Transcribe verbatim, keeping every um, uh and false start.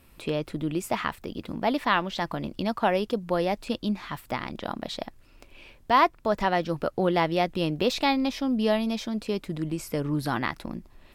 توی تو دو لیست هفتگیتون، ولی فراموش نکنین اینا کارهایی که باید توی این هفته انجام بشه. بعد با توجه به اولویت بیاین بشکنینشون، بیارینشون توی تو دو لیست روزانه‌تون.